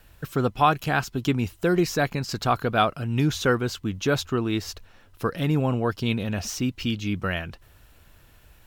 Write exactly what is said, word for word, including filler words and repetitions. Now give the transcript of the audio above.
for the podcast, but give me thirty seconds to talk about a new service we just released for anyone working in a C P G brand.